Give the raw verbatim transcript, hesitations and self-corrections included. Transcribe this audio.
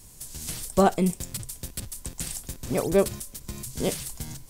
button. There we go. Yep.